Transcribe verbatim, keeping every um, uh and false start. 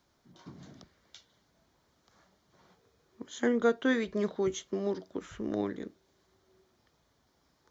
жаль готовить не хочет мурку смолин